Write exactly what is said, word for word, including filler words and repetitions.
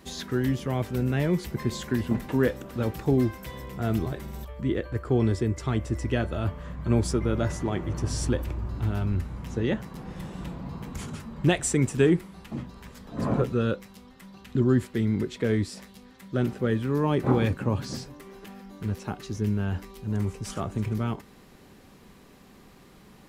screws rather than nails, because screws will grip, they'll pull um, like the, the corners in tighter together, and also they're less likely to slip. Um, so yeah. Next thing to do is put the, the roof beam, which goes lengthways right the way across and attaches in there, and then we can start thinking about